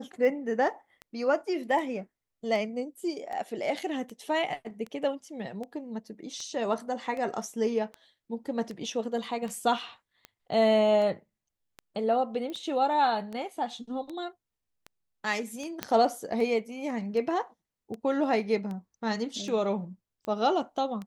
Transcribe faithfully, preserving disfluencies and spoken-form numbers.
الترند ده بيودي في داهية، لان انتي في الاخر هتدفعي قد كده وانتي م- ممكن ما تبقيش واخدة الحاجة الأصلية، ممكن ما تبقيش واخدة الحاجة الصح. آه اللي هو بنمشي ورا الناس عشان هما عايزين خلاص هي دي هنجيبها وكله هيجيبها فهنمشي مم. وراهم، فغلط طبعا.